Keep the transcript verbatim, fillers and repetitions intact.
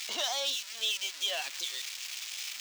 I need a doctor.